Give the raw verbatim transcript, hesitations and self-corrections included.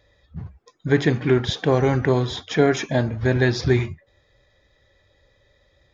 Which includes Toronto's Church and Wellesley.